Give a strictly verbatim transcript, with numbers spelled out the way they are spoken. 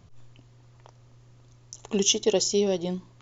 включите россию один